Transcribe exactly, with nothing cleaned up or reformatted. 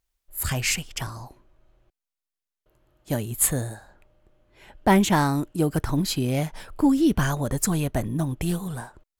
才睡着。有一次，班上有个同学故意把我的作业本弄丢了，